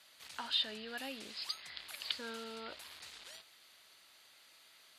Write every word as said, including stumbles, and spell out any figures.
I'll show you what I used. So